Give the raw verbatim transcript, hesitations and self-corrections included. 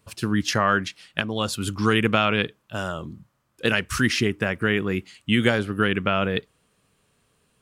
to recharge. M L S was great about it, um, and I appreciate that greatly. You guys were great about it.